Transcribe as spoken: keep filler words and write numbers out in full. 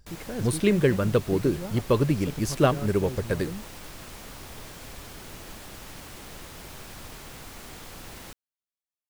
முஸ்லிம்கள் வந்தபோது இப்பகுதியில் இஸ்லாம் நிறுவப்பட்டது.